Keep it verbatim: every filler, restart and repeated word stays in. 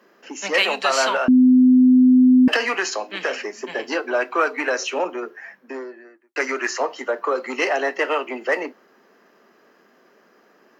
officielle. Un caillou de sang. La... Un caillou de sang, tout mmh. à fait. C'est-à-dire mmh. de la coagulation de, de, de caillot de sang qui va coaguler à l'intérieur d'une veine et